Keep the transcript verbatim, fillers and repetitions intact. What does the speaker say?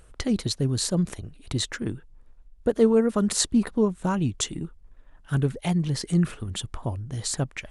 Potatoes, they were something, it is true, but they were of unspeakable value to, and of endless influence upon, their subject.